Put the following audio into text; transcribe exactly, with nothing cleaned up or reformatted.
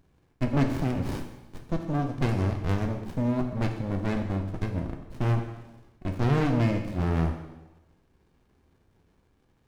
it makes sense. Put them all together and to make them available to everyone. So if there are needs uh,